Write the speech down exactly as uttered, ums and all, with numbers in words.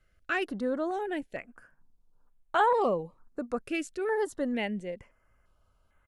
I could do it alone, I think. Oh, the bookcase door has been mended.